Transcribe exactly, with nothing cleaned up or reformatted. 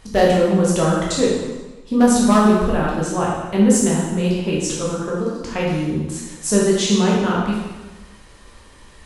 The bedroom was dark, too. He must have already put out his light, and Miss Mapp made haste over her little tidyings so that she might not be